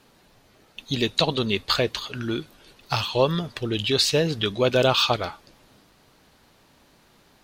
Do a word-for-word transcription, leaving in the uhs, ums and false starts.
Il est ordonné prêtre le à Rome pour le diocèse de Guadalajara.